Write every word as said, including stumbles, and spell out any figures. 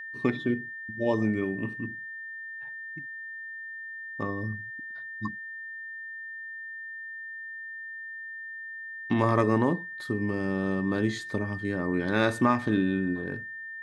خش بوظ اليوم. اه. مهرجانات ما ماليش صراحة فيها أوي، يعني أنا أسمعها في